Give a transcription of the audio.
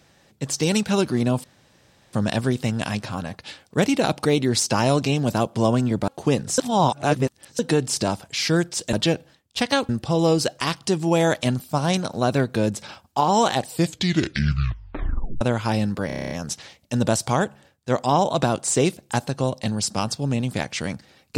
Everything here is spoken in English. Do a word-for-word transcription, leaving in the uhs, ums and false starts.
It's Danny Pellegrino from Everything Iconic. Ready to upgrade your style game without blowing your budget? Quince. The good stuff. Shirts and budget. Check out Polos, activewear, and fine leather goods, all at fifty to eighty other high-end brands. And the best part? They're all about safe, ethical, and responsible manufacturing.